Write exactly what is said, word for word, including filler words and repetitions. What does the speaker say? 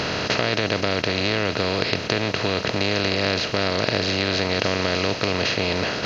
Tried it about a year ago. It didn't work nearly as well as using it on my local machine.